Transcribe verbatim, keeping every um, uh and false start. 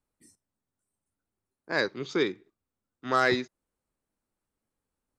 É, não sei. Mas